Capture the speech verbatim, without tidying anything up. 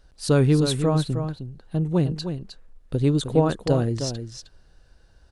So he was frightened and went, but he was quite dazed.